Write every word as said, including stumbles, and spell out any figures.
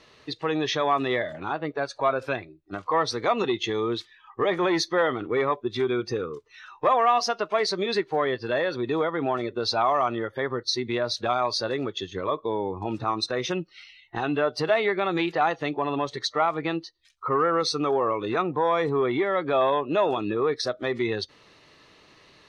he's putting the show on the air, and I think that's quite a thing. And, of course, the gum that he chews, Wrigley Spearmint. We hope that you do, too. Well, we're all set to play some music for you today, as we do every morning at this hour on your favorite C B S dial setting, which is your local hometown station. And uh, today you're going to meet, I think, one of the most extravagant careerists in the world, a young boy who a year ago no one knew except maybe his